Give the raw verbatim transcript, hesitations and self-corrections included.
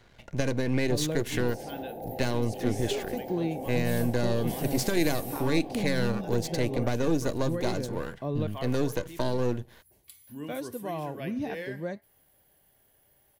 that have been made of Scripture down through history. And um, if you studied out, great care was taken by those that loved God's Word and those that followed. First of all, we have to recognize